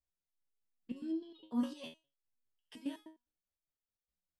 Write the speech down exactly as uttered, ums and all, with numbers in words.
Sí, oye, creo,